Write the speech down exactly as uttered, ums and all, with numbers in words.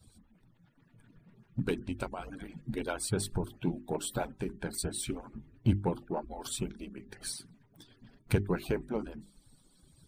Bendita Madre, gracias por tu constante intercesión y por tu amor sin límites. Que tu ejemplo de